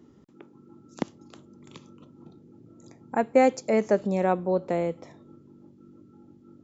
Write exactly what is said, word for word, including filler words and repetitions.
опять этот не работает